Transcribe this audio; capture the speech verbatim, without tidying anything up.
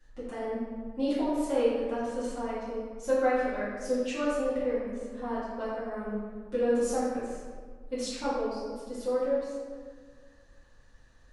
But then, need one say that that society, so regular, so choice in appearance, had, like our own, below the surface, its troubles, its disorders?